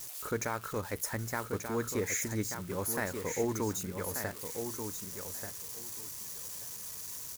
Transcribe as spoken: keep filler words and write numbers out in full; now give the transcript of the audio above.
科扎克还参加过多届世界锦标赛和欧洲锦标赛。